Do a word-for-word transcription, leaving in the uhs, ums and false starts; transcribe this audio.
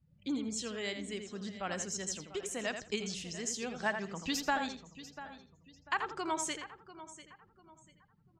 Une émission réalisée et produite par l'association Pixel Up et diffusée sur Radio Campus Paris. Avant de commencer,